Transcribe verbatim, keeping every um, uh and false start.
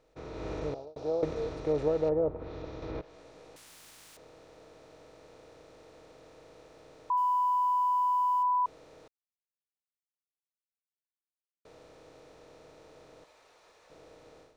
You know, it goes, it goes right back up.